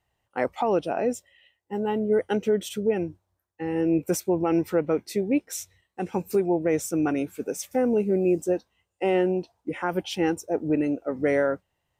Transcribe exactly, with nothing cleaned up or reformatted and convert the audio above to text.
I apologize, and then you're entered to win. And this will run for about two weeks, and hopefully we'll raise some money for this family who needs it, and you have a chance at winning a rare